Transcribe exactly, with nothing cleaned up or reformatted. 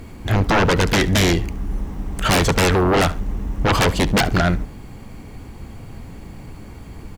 ทั้งตัวปกติดีใครจะไปรู้ล่ะว่าเขาคิดแบบนั้น